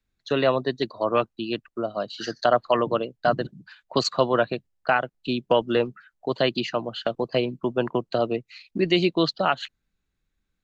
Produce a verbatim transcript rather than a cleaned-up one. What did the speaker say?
Actually আমাদের যে ঘরোয়া ক্রিকেট গুলা হয় সেসব তারা ফলো করে, তাদের খোঁজ খবর রাখে, কার কি প্রবলেম, কোথায় কি সমস্যা, কোথায় ইমপ্রুভমেন্ট করতে হবে। বিদেশি কোচ তো